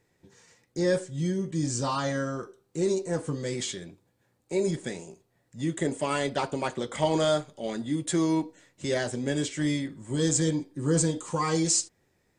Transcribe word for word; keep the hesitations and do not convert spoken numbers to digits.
If you desire any information, anything, you can find Doctor Michael Licona on YouTube. He has a ministry, Risen, Risen Christ.